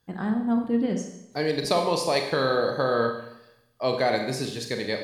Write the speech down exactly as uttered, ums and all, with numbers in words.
And I don't know what it is. I mean, it's almost like her, her, oh God, and this is just going to get